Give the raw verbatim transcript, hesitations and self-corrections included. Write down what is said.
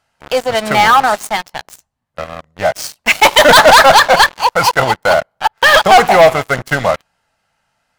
Is it a noun or a sentence? Um, yes. Let's go with that. Don't make the author think too much.